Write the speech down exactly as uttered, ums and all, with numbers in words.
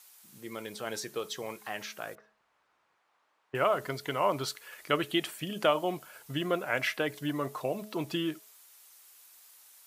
wie man in so eine Situation einsteigt. Ja, ganz genau. Und das, glaube ich, geht viel darum, wie man einsteigt, wie man kommt. Und die